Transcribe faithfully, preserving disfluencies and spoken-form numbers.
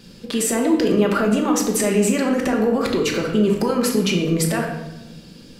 Такие салюты необходимы в специализированных торговых точках и ни в коем случае не в местах